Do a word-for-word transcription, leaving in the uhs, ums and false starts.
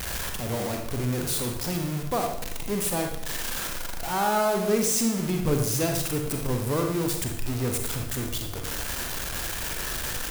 I don't like putting it so plainly, but in fact, uh, they seem to be possessed with the proverbial stupidity of country people.